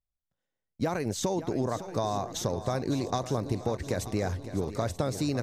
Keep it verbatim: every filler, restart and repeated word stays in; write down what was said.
Jarin Soutu-urakkaa Soutain yli Atlantin podcastia julkaistaan siinä